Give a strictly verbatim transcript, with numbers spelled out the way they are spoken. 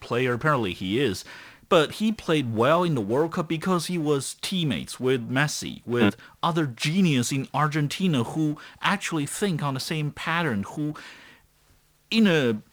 player. Apparently he is. But he played well in the World Cup because he was teammates with Messi, with other genius in Argentina who actually think on the same pattern, who in a